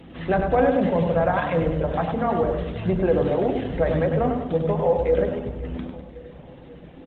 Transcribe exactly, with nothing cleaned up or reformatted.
las cuales encontrará en nuestra página web doble u doble u doble u punto red metro punto org.